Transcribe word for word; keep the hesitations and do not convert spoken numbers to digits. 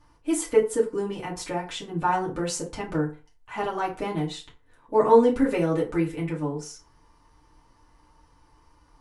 His fits of gloomy abstraction and violent bursts of temper had alike vanished, or only prevailed at brief intervals.